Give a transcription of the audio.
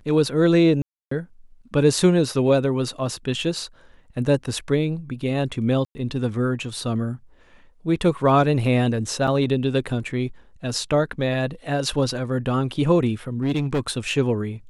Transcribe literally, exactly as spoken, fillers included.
It was early in the year, but as soon as the weather was auspicious and that the spring began to melt into the verge of summer, we took rod in hand and sallied into the country as stark mad as was ever Don Quixote from reading books of chivalry.